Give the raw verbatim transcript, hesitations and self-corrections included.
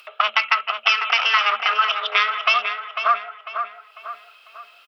Esta canción siempre la versión original.